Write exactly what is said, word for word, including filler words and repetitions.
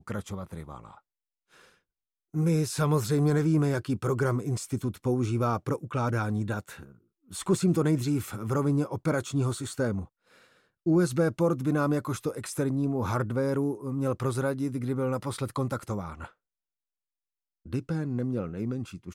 pokračovat Rivala. My samozřejmě nevíme, jaký program institut používá pro ukládání dat. Zkusím to nejdřív v rovině operačního systému. U S B port by nám jakožto externímu hardwaru měl prozradit, kdy byl naposled kontaktován. Dipén neměl nejmenší tušení,